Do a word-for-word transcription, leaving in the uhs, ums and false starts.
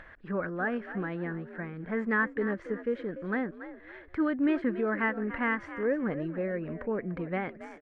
Your life, my young friend, has not been of sufficient length to admit of your having passed through any very important events.